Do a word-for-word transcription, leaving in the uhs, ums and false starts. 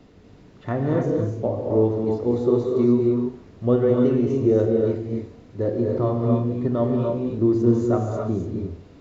China's import growth is also still moderating this year if the economy economy loses some steam